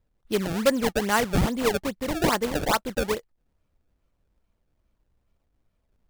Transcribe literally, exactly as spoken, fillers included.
என் நண்பன் வீட்டு நாய் பிராந்தி எடுத்து திரும்ப அதையும் சாப்பிட்டது.